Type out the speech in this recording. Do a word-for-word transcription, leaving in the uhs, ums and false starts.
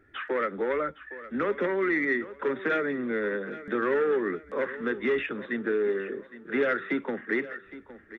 for Angola, not only concerning uh, the role of mediations in the D R C conflict,